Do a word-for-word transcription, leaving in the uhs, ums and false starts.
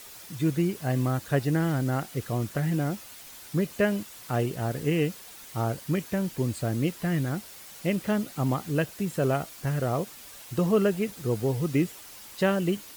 ᱡᱩᱫᱤ ᱟᱭᱢᱟ ᱠᱷᱟᱡᱱᱟ ᱟᱱᱟᱜ ᱮᱠᱟᱩᱱᱴ ᱛᱟᱦᱮᱱᱟ, ᱢᱤᱫᱴᱟᱝ ᱟᱭ ᱟᱨ ᱮ ᱟᱨ ᱢᱤᱫᱴᱟᱝ ᱯᱩᱱᱥᱟᱭ ᱢᱤᱛ ᱛᱟᱦᱮᱱᱟ, ᱮᱱᱠᱷᱟᱱ ᱟᱢᱟᱜ ᱞᱟᱹᱠᱛᱤ ᱥᱟᱞᱟᱜ ᱴᱟᱨᱦᱟᱣ ᱫᱚᱦᱚ ᱞᱟᱹᱜᱤᱫ ᱨᱚᱵᱚ ᱦᱩᱫᱤᱥ ᱪᱟᱞ ᱤᱪ